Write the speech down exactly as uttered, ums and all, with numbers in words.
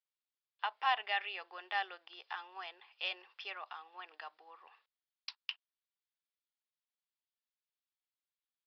Apar gariyo go ndalo gi ang'wen en piero ang'wen gaboro.